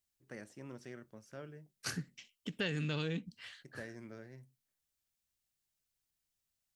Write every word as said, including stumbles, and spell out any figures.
estás haciendo? No soy irresponsable. ¿Qué estás haciendo, güey? ¿Qué estás haciendo, eh?